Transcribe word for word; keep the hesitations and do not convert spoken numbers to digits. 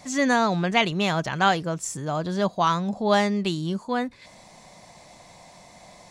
但是呢，我们在里面有讲到一个词哦，就是黄昏、离婚。